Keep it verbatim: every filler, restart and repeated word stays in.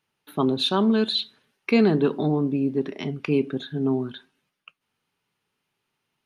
Fan de samlers kinne de oanbieder en keaper inoar.